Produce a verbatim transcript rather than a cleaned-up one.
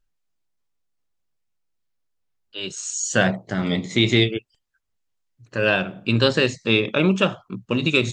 Exactamente, sí, sí, claro. Entonces, eh, hay muchas políticas